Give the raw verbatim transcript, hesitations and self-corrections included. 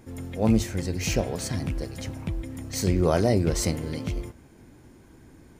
我们村这个小三这个桥是越来越深入人心。